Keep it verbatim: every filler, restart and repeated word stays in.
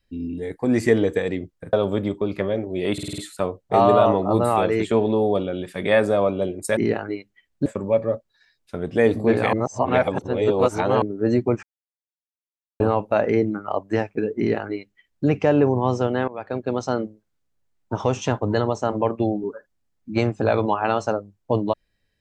كل شله تقريبا، حتى لو فيديو كول كمان، ويعيشوا سوا، اللي بقى اه موجود الله في في عليك. شغله، ولا اللي في اجازه، ولا اللي مسافر يعني بره. فبتلاقي الكل في انا حاجه حته حقيقيه الفيديو كول زمان، وحنان. الفيديو كول نقعد بقى ايه نقضيها كده ايه يعني، نتكلم ونهزر ونعمل، وبعد كده ممكن مثلا نخش ناخد لنا مثلا برضو جيم في لعبه معينه مثلا اونلاين.